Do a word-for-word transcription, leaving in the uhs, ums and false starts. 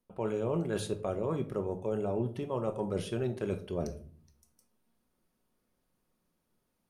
Napoleón les separó y provocó en la última una conversión intelectual.